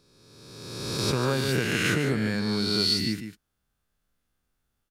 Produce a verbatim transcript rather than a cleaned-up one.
The rights that the Trigger Man was uh, Steve